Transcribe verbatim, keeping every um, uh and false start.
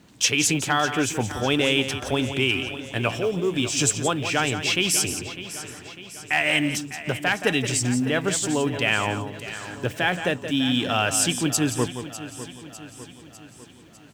chasing characters from point A to point B, and the whole movie is just one giant chase scene. And the fact that it just never slowed down, the fact that the uh, sequences were